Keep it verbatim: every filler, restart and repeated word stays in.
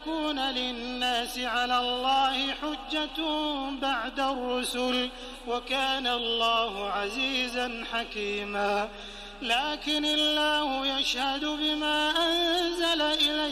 يكون للناس على الله حجة بعد الرسل وكان الله عزيزا حكيما. لكن الله يشهد بما أنزل إليك